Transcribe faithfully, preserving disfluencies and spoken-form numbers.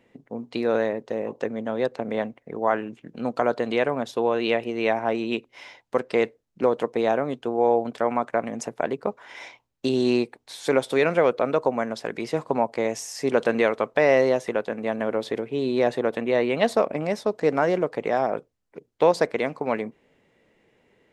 Un tío de, de, de mi novia también, igual nunca lo atendieron, estuvo días y días ahí porque lo atropellaron y tuvo un trauma cráneoencefálico y se lo estuvieron rebotando como en los servicios, como que si lo atendía ortopedia, si lo atendía neurocirugía, si lo atendía, y en eso, en eso que nadie lo quería, todos se querían como limpiar